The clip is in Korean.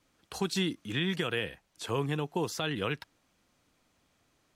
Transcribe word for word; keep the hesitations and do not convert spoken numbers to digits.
토지 일결에 정해놓고 쌀 열